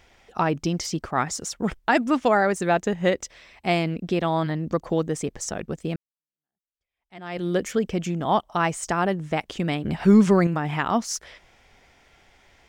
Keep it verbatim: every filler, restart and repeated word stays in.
identity crisis right before I was about to hit and get on and record this episode with them. And I literally kid you not, I started vacuuming, hoovering my house.